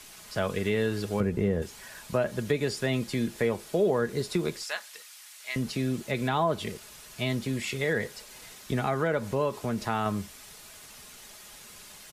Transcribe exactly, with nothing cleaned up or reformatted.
So it is what it is. But the biggest thing to fail forward is to accept it and to acknowledge it and to share it. You know, I read a book one time